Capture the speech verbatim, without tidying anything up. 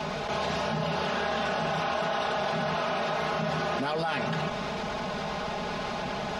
Now Lang.